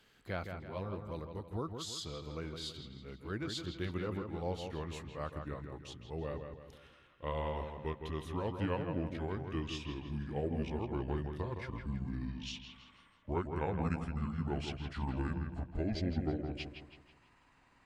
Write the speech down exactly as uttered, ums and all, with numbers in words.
Catherine Weller of Weller Bookworks, uh, the latest and uh, greatest. David Everett will also join us from Back of Beyond Books in Moab. Uh, but uh, throughout the hour, we'll join, as uh, we always are, by Elaine Thatcher, who is right now reading from your email signature, Elaine, proposal developments.